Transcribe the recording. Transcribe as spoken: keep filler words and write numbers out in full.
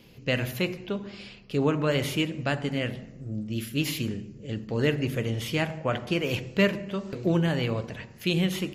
perfecto que, vuelvo a decir, va a tener difícil el poder diferenciar cualquier experto una de otra. Fíjense